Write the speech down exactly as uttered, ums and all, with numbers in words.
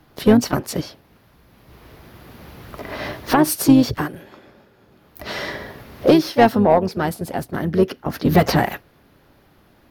vierundzwanzig. Was ziehe ich an? Ich werfe morgens meistens erstmal einen Blick auf die Wetter-App.